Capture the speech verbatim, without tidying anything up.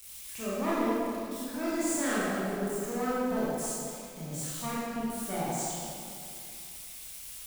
For a moment, he heard the sound of the withdrawing bolts, and his heart beat fast.